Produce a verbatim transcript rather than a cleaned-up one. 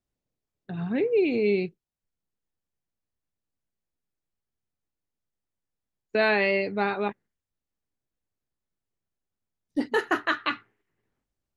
Ay, o sea, eh, va, va.